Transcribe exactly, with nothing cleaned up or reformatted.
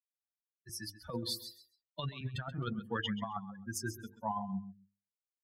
This is post, well, they even talked about the forging bond. Like, this is the Crom